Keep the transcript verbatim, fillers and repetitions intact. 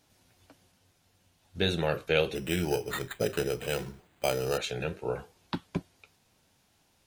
Bismarck failed to do what was expected of him by the Russian emperor.